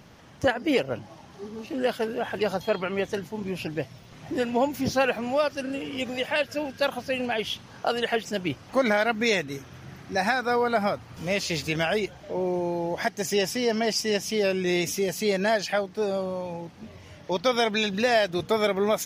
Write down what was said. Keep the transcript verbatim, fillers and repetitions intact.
تعبيرا شو اللي ياخذ واحد ياخذ في أربعمائة ألف بيوصل به. المهم في صالح المواطن يقضي حاجته وترخص المعيشة، هذا اللي حاجتنا به. كلها ربي يهدي، لا هذا ولا هذا، ماشي اجتماعية وحتى سياسية، ماشي سياسية اللي سياسية ناجحة وتضرب للبلاد وتضرب المصر.